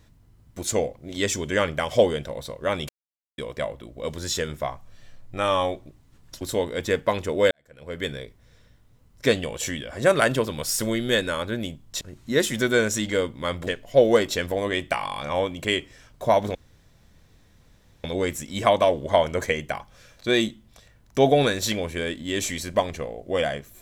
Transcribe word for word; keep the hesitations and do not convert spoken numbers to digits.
不错，也许我就让你当后援投手，让你有调度，而不是先发。那不错，而且棒球未来可能会变得更有趣的，很像篮球什么 swing man 啊，就是你也许这真的是一个蛮不后卫、前锋都可以打、啊，然后你可以跨不同的位置，一号到五号你都可以打，所以多功能性，我觉得也许是棒球未来